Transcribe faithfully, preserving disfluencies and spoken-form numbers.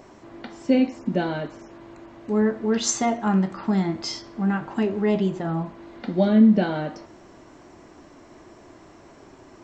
Six dots. We're, we're set on the quint. We're not quite ready though. One dot.